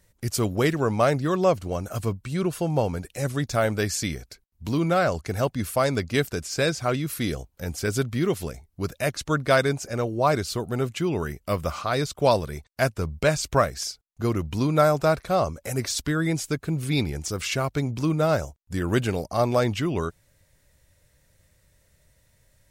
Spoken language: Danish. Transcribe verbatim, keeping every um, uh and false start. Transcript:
It's a way to remind your loved one of a beautiful moment every time they see it. Blue Nile can help you find the gift that says how you feel and says it beautifully, with expert guidance and a wide assortment of jewelry of the highest quality at the best price. Go to Blue Nile dot com and experience the convenience of shopping Blue Nile, the original online jeweler.